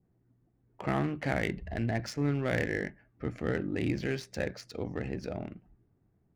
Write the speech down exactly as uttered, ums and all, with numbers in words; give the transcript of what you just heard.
Cronkite, an excellent writer, preferred Lasser's text over his own.